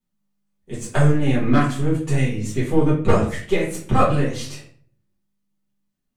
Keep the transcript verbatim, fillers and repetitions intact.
It's only a matter of days before the book gets published.